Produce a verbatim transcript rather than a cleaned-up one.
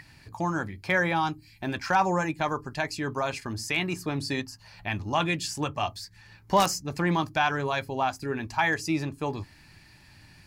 the corner of your carry-on, and the Travel Ready cover protects your brush from sandy swimsuits and luggage slip-ups. Plus, the three month battery life will last through an entire season filled with